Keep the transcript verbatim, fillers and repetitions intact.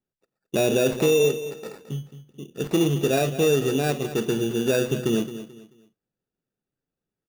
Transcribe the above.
La verdad es que es que ni siquiera puedo decir nada porque pues eso ya es opinión.